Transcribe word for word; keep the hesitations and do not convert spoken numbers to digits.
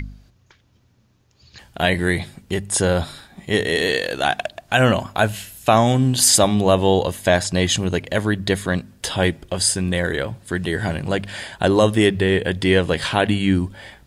I agree. It's uh, it, it, I, I don't know. I've found some level of fascination with like every different type of scenario for deer hunting. Like I love the idea, idea of like how do you